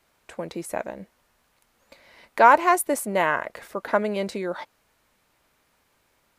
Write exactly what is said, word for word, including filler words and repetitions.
twenty-seven. God has this knack for coming into your heart